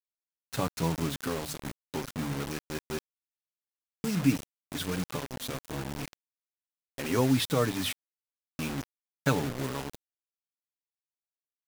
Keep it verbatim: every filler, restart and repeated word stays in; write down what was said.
talked to all those girls that we both knew really, really, really B is what he called himself on me. And he always started his Hello World.